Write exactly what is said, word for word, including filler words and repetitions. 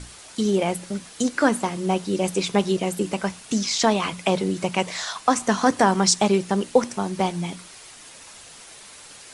érezd, úgy igazán megérezd és megérezzétek a ti saját erőiteket, azt a hatalmas erőt, ami ott van benned.